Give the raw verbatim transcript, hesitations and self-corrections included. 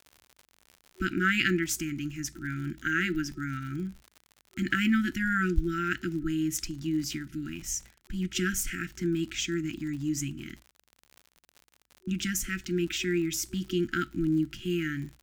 But my understanding has grown. I was wrong. And I know that there are a lot of ways to use your voice, but you just have to make sure that you're using it. You just have to make sure you're speaking up when you can,